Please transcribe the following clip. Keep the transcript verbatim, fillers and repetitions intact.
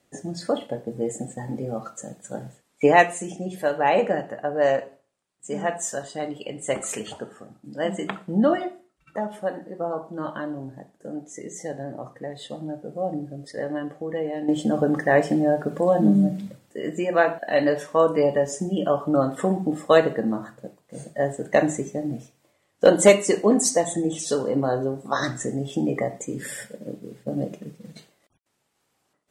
Es muss furchtbar gewesen sein, die Hochzeitsreise. Sie hat sich nicht verweigert, aber sie hat es wahrscheinlich entsetzlich gefunden, weil sie null davon überhaupt nur Ahnung hat. Und sie ist ja dann auch gleich schwanger geworden, sonst wäre mein Bruder ja nicht noch im gleichen Jahr geboren. Mhm. Sie war eine Frau, der das nie auch nur einen Funken Freude gemacht hat. Also ganz sicher nicht. Sonst hätte sie uns das nicht so immer so wahnsinnig negativ äh, vermittelt.